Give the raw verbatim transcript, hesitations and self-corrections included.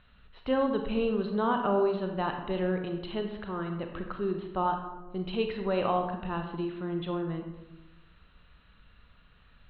Still, the pain was not always of that bitter, intense kind that precludes thought and takes away all capacity for enjoyment.